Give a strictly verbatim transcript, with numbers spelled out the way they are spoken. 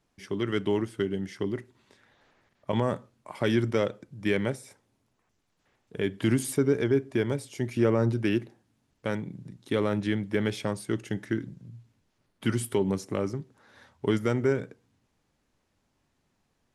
olur ve doğru söylemiş olur. Ama hayır da diyemez. E, dürüstse de evet diyemez çünkü yalancı değil. Ben yalancıyım deme şansı yok çünkü dürüst olması lazım. O yüzden de